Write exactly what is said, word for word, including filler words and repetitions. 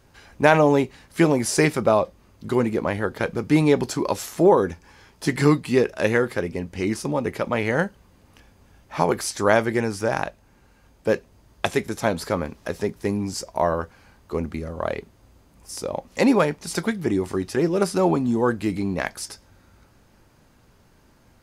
Not only feeling safe about going to get my hair cut, but being able to afford to go get a haircut again, pay someone to cut my hair. How extravagant is that? But I think the time's coming. I think things are going to be all right. So anyway, just a quick video for you today. Let us know when you're gigging next.